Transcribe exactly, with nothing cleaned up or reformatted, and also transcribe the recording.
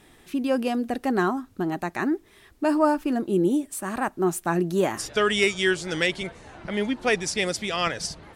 Video game terkenal mengatakan bahwa film ini syarat nostalgia. thirty-eight years in the making. I mean, we played this game, let's be honest.